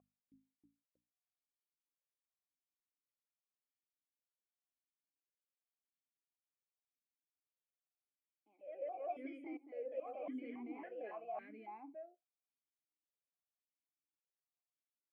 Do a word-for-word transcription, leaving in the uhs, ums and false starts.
variável